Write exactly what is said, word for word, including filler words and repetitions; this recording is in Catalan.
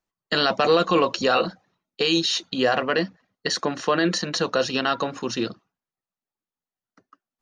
En la parla col·loquial, eix i arbre es confonen sense ocasionar confusió.